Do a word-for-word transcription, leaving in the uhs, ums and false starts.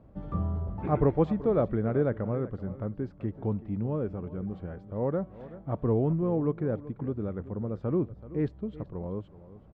A propósito, la plenaria de la Cámara de Representantes, que continúa desarrollándose a esta hora, aprobó un nuevo bloque de artículos de la reforma a la salud. Estos, aprobados